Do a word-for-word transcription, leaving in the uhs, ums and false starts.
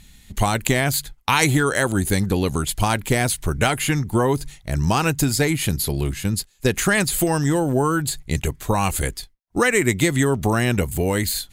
Podcast? I Hear Everything delivers podcast production, growth, and monetization solutions that transform your words into profit. Ready to give your brand a voice?